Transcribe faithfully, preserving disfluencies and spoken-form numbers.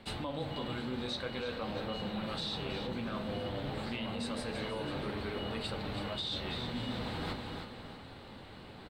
まあ、もっとドリブルで仕掛けられたんだと思いますし、オビナもフリーにさせるようなドリブルもできたと思いますし。